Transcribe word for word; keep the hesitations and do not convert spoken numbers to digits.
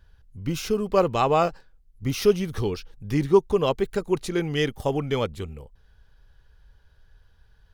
বিশ্বরূপার বাবা বিশ্বজিৎ ঘোষ দীর্ঘক্ষণ অপেক্ষা করছিলেন মেয়ের খবর নেওয়ার জন্য